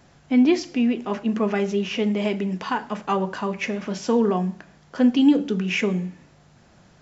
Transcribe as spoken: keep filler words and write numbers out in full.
And this spirit of improvisation that had been part of our culture for so long continued to be shown.